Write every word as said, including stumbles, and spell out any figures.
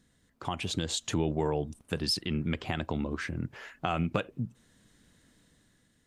consciousness to a world that is in mechanical motion. Um, but